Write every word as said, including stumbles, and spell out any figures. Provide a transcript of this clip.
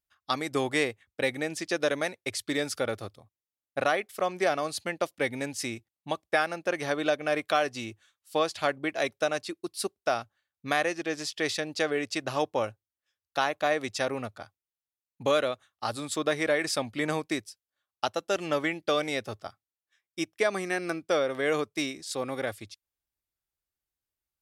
आम्ही दोघे प्रेग्नन्सीच्या दरम्यान एक्सपिरियन्स करत होतो. Right from the announcement of pregnancy, मग त्यानंतर घ्यावी लागणारी काळजी, फर्स्ट हार्टबीट ऐकतानाची उत्सुकता, मॅरेज रजिस्ट्रेशनच्या वेळीची धावपळ, काय काय विचारू नका. बरं, अजूनसुद्धा ही राईड संपली नव्हतीच. आता तर नवीन टर्न येत होता. इतक्या महिन्यांनंतर वेळ होती सोनोग्राफीची.